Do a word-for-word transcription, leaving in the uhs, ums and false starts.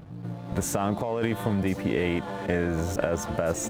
The sound quality from D P eight is as best